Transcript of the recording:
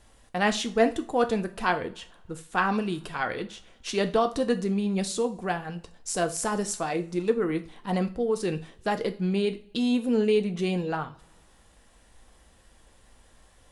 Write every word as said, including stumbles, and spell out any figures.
And as she went to court in the carriage, the family carriage, she adopted a demeanor so grand, self-satisfied, deliberate, and imposing that it made even Lady Jane laugh.